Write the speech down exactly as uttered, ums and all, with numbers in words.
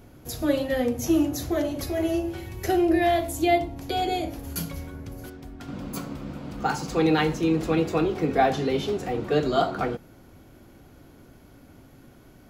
twenty nineteen, twenty twenty, congrats, you did it! Class of twenty nineteen and twenty twenty, congratulations and good luck on your